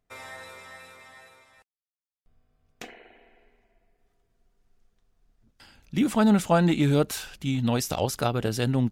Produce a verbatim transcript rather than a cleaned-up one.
Liebe Freundinnen und Freunde, ihr hört die neueste Ausgabe der Sendung